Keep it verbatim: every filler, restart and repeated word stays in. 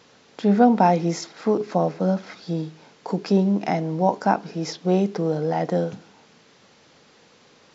driven by his food for love he cooking and worked up his way to a ladder